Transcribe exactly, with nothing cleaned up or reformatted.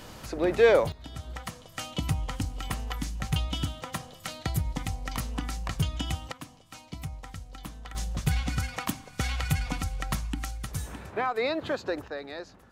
Possibly do. Now the interesting thing is,